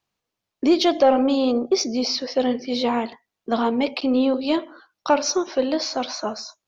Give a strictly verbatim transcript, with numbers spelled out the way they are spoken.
Di iǧadarmiyen i s-d-yessutren tijeɛɛal, dɣa mi akken yugi, qersen fell-as s rrṣaṣ.